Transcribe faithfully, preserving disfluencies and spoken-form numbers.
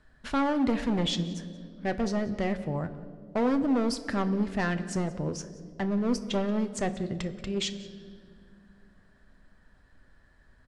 The following definitions represent, therefore, only the most commonly found examples and the most generally accepted interpretation.